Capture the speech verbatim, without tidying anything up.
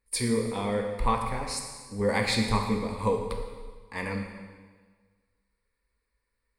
to our podcast. We're actually talking about hope, and I'm